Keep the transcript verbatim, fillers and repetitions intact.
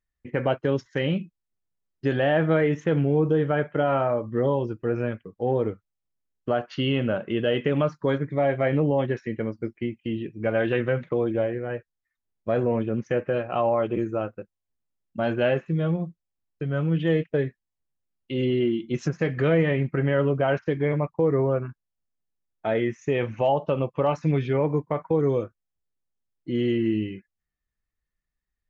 Você bateu cem de level, aí você muda e vai pra bronze, por exemplo, ouro, platina, e daí tem umas coisas que vai, vai no longe, assim, tem umas coisas que, que a galera já inventou já e vai, vai longe. Eu não sei até a ordem exata, mas é esse mesmo, esse mesmo jeito aí. E, e se você ganha em primeiro lugar, você ganha uma coroa, né? Aí você volta no próximo jogo com a coroa. E